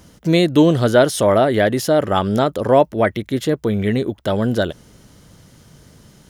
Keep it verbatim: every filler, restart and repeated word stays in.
मे दोन हजार सोळा ह्या दिसा रामनाथ रोप वाटिकेचें पैंगीणी उक्तावण जालें.